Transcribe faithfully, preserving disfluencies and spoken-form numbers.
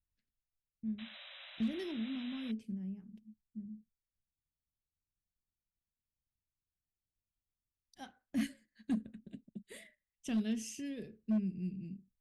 嗯，我觉得那个无毛猫也挺难养的。嗯，啊，长得是，嗯嗯嗯，